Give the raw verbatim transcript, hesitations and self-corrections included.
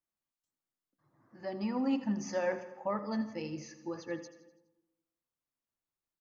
The newly conserved Portland face was retained.